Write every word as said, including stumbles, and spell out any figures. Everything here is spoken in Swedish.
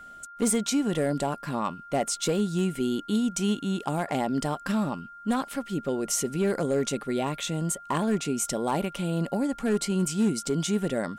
Visit Juvederm dot com. That's J U V E D E R M dot com. Not for people with severe allergic reactions, allergies to lidocaine, or the proteins used in Juvederm.